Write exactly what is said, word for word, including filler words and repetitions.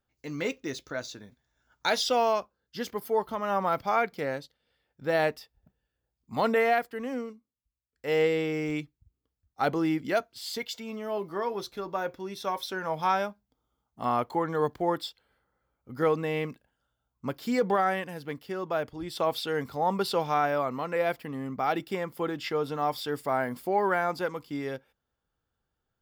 and make this precedent. I saw just before coming on my podcast that Monday afternoon, a, I believe, yep, sixteen-year-old girl was killed by a police officer in Ohio. Uh, according to reports, a girl named Ma'Khia Bryant has been killed by a police officer in Columbus, Ohio on Monday afternoon. Body cam footage shows an officer firing four rounds at Ma'Khia.